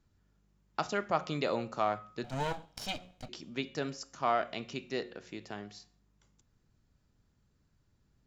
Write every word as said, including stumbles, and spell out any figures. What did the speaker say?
After parking their own car, the duo kicked the victim's car and kicked it a few times.